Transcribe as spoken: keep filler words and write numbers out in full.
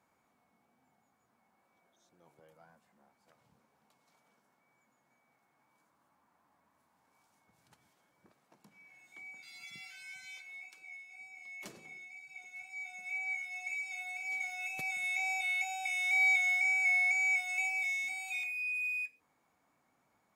It's not very loud from outside.